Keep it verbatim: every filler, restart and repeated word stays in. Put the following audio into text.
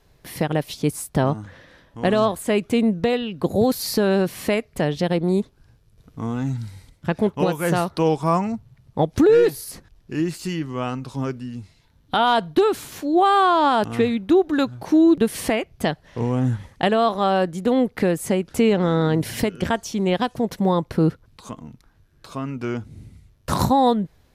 faire la fiesta. Ah, ouais. Alors, ça a été une belle grosse euh, fête, Jérémy. Oui. Raconte-moi Au ça. Au restaurant. En plus. Et ici, vendredi. Ah, deux fois. Ah. Tu as eu double coup de fête. Ouais. Alors, euh, dis donc, ça a été un, une fête gratinée. Raconte-moi un peu. trente, trente-deux. trente